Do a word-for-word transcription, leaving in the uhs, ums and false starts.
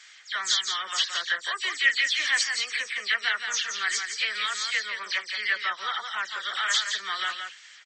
danışmağa başladı. O bildirdi ki, həbsinin kökündə mərhum jurnalist Elnaz Hüseynovun qətli ilə bağlı apardığı araşdırmalar